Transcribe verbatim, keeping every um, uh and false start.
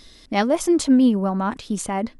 "Now listen to me, Wilmot," he said.